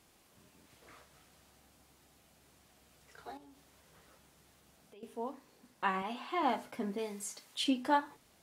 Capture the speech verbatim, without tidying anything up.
Clean. Therefore, I have convinced Chica